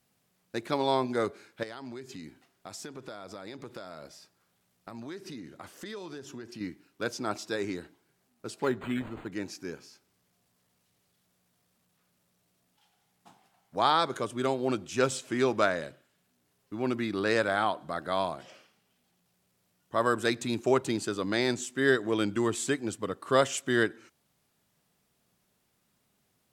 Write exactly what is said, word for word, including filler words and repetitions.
They come along and go, hey, I'm with you. I sympathize. I empathize. I'm with you. I feel this with you. Let's not stay here. Let's play Jesus against this. Why? Because we don't want to just feel bad. We want to be led out by God. Proverbs eighteen fourteen says, a man's spirit will endure sickness, but a crushed spirit